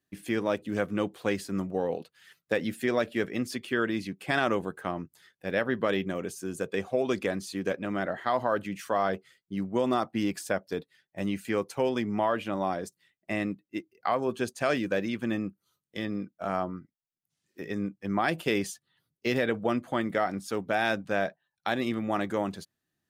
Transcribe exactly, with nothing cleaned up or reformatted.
you feel like you have no place in the world, that you feel like you have insecurities you cannot overcome, that everybody notices, that they hold against you, that no matter how hard you try, you will not be accepted, and you feel totally marginalized. And it, I will just tell you that even in in um, in in my case, it had at one point gotten so bad that I didn't even want to go into